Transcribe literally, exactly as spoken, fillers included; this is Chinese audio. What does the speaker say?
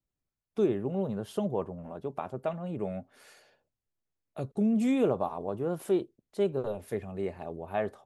对，融入你的生活中了，就把它当成一种呃工具了吧？我觉得非这个非常厉害，我还是投